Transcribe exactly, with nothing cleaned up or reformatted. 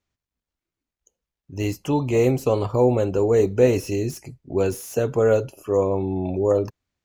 These two games on home and away bases were separate from World